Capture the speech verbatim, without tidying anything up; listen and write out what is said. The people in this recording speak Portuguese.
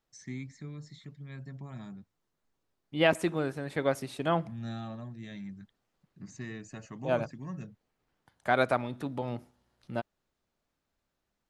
sei que se eu assisti a primeira temporada. E a segunda, você não chegou a assistir, não? Não, não vi ainda. Você, você achou boa a Cara, segunda? cara, tá muito bom.